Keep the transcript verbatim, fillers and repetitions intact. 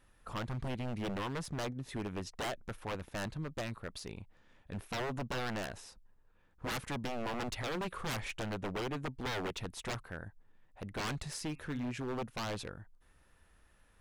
contemplating the enormous magnitude of his debt before the phantom of bankruptcy, and followed the Baroness, who, after being momentarily crushed under the weight of the blow which had struck her, had gone to seek her usual adviser.